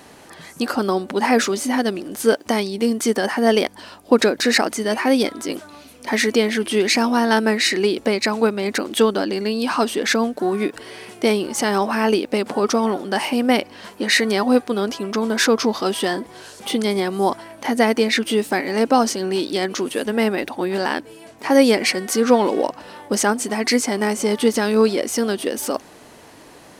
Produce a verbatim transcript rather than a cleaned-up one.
你可能不太熟悉他的名字，但一定记得他的脸，或者至少记得他的眼睛。他是电视剧《山花烂漫时》里被张桂梅拯救的零零一号学生谷雨，电影《向阳花》里被迫装聋的黑妹，也是年会不能停中的社畜何璇。去年年末，他在电视剧《反人类暴行》里演主角的妹妹童玉兰，他的眼神击中了我，我想起他之前那些倔强又野性的角色。